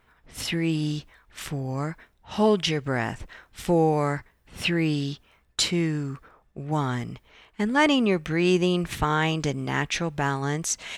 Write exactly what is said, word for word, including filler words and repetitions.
three, four. Hold your breath. Four, three, two, one. And letting your breathing find a natural balance.